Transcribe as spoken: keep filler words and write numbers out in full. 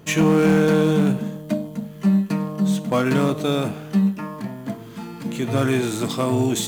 Чуя с полета кидались в захолустье.